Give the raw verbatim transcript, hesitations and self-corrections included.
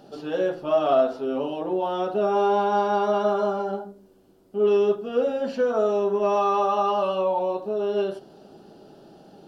se fasse au lointain le péché va entrer